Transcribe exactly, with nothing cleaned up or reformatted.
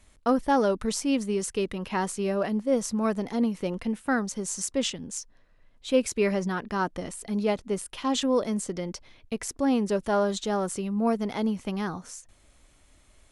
Othello perceives the escaping Cassio, and this, more than anything, confirms his suspicions. Shakespeare has not got this, and yet this casual incident explains Othello's jealousy more than anything else.